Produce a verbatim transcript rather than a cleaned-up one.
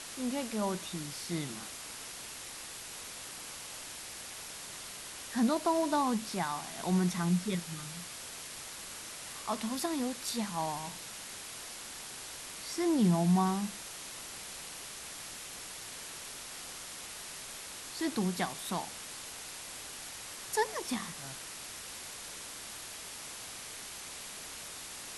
你可以给我提示吗？很多动物都有角，哎，我们常见吗？哦，头上有角哦，是牛吗？是独角兽？真的假的？